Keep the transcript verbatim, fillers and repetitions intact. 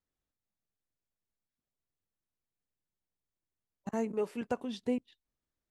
Ai, meu filho tá com os dentes.